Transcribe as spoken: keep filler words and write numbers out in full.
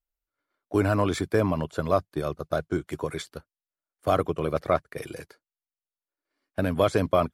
Kuin hän olisi temmannut sen lattialta tai pyykkikorista. Farkut olivat ratkeilleet. Hänen vasempaan